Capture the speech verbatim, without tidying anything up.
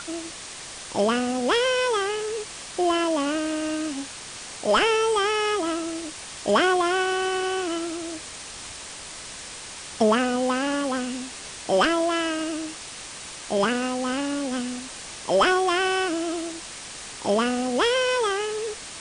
La la la, la la, la la la, la la, la la la, la la, la la la, la la, la la.